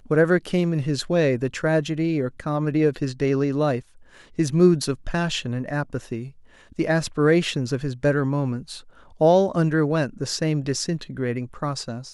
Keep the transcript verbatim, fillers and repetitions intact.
Whatever came in his way, the tragedy or comedy of his daily life, his moods of passion and apathy, the aspirations of his better moments, all underwent the same disintegrating process.